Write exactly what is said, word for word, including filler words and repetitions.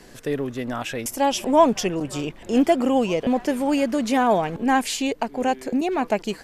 w tej rudzie naszej. Straż łączy ludzi, integruje, motywuje do działań. Na wsi akurat nie ma takich